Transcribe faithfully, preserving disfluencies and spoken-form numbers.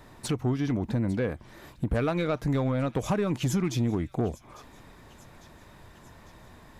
를 보여주지 못했는데 이 벨랑게 같은 경우에는 또 화려한 기술을 지니고 있고